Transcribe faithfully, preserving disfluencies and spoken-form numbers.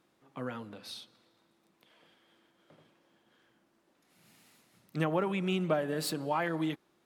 around us. Now, what do we mean by this, and why are we